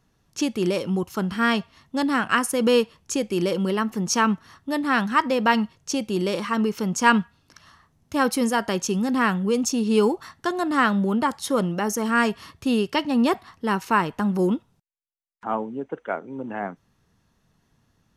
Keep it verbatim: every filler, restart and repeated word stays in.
chia tỷ lệ một phần hai, ngân hàng a xê bê chia tỷ lệ mười lăm phần trăm, ngân hàng hát đê Bank chia tỷ lệ hai mươi phần trăm. Theo chuyên gia tài chính ngân hàng Nguyễn Chí Hiếu, các ngân hàng muốn đạt chuẩn Basel hai thì cách nhanh nhất là phải tăng vốn. Hầu như tất cả các ngân hàng